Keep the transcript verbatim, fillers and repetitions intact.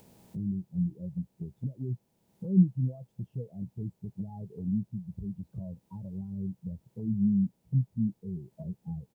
only on the L V Sports Network. Or you can watch the show on Facebook Live or YouTube. The page is called Out of Line. That's O U T T A L I